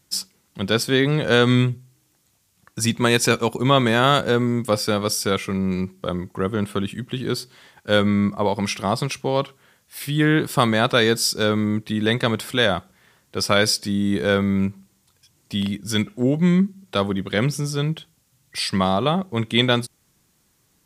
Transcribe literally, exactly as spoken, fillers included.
Und deswegen ähm, sieht man jetzt ja auch immer mehr, ähm, was ja was ja schon beim Graveln völlig üblich ist, ähm, aber auch im Straßensport, viel vermehrter jetzt ähm, die Lenker mit Flair. Das heißt, die, ähm, die sind oben, da wo die Bremsen sind, schmaler und gehen dann